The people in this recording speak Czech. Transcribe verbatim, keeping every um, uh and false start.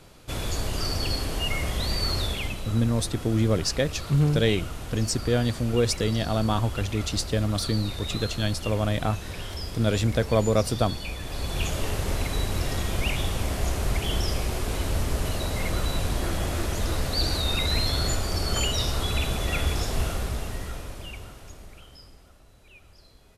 V minulosti používali Sketch, mm-hmm. který principiálně funguje stejně, ale má ho každý čistě jenom na svém počítači nainstalovaný a ten režim té kolaborace tam